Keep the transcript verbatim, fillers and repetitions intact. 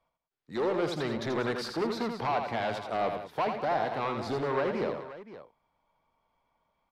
You're listening to an exclusive podcast of Fight Back on Zoomer Radio.